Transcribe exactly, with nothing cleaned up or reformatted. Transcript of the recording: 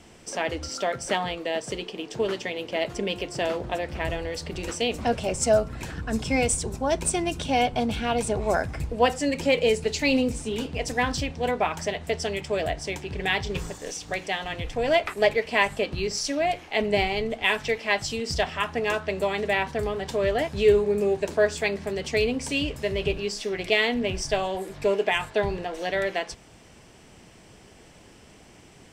Decided to start selling the City Kitty toilet draining kit to make it so other cat owners could do the same. Okay, so I'm curious, what's in the kit and how does it work? What's in the kit is the training seat. It's a round shaped litter box and it fits on your toilet. So if you can imagine, you put this right down on your toilet, let your cat get used to it, and then after your cat's used to hopping up and going to the bathroom on the toilet, you remove the first ring from the training seat, then they get used to it again. They still go to the bathroom in the litter that's